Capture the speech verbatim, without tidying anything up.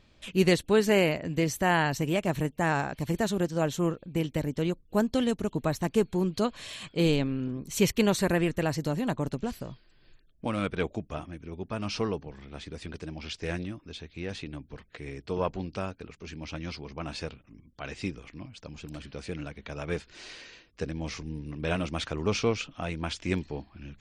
Y después de, de esta sequía que afecta, que afecta sobre todo al sur del territorio, ¿cuánto le preocupa? ¿Hasta qué punto, eh, si es que no se revierte la situación a corto plazo? Bueno, me preocupa. Me preocupa no solo por la situación que tenemos este año de sequía, sino porque todo apunta a que los próximos años pues, van a ser parecidos, ¿no? Estamos en una situación en la que cada vez tenemos veranos más calurosos, hay más tiempo en el